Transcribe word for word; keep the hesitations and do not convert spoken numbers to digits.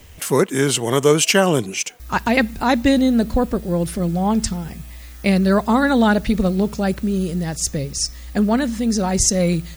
Foot is one of those challenged. I, I have, I've been in the corporate world for a long time, and there aren't a lot of people that look like me in that space. And one of the things that I say